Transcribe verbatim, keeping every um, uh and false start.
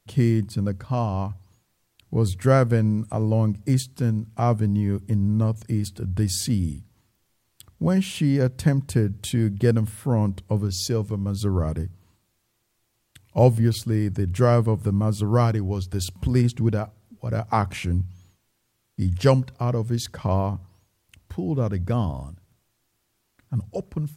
kids in the car, was driving along Eastern Avenue in Northeast D C when she attempted to get in front of a silver Maserati. Obviously, the driver of the Maserati was displeased with her, with her action. He jumped out of his car, pulled out a gun, and opened